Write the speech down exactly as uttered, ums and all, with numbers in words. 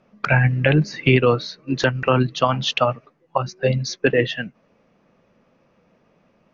Brandel's hero, General John Stark, was the inspiration.